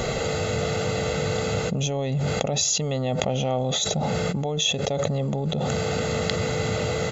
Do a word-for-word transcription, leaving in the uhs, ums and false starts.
Джой, прости меня, пожалуйста. Больше так не буду.